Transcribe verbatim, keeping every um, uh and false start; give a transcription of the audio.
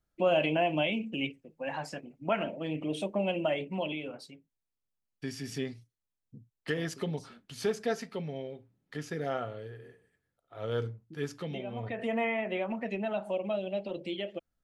tipo de harina de maíz, listo, puedes hacerlo. Bueno, o incluso con el maíz molido, así. Sí, sí, sí. Que es Sí, como, sí. pues es casi como, ¿qué será? Eh, a ver, es Digamos que como, tiene, digamos que tiene la forma de una tortilla,